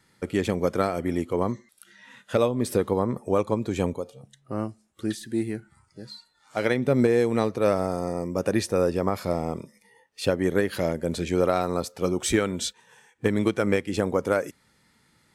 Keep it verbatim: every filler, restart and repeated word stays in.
Aquí a Jaume quatre, a Billy Cobham. Hello, mister Cobham. Welcome to Jaume quatre. Uh, pleased to be here. Yes. Agraïm també un altre baterista de Yamaha, Xavi Reija, que ens ajudarà en les traduccions. Benvingut també aquí a Jaume quatre.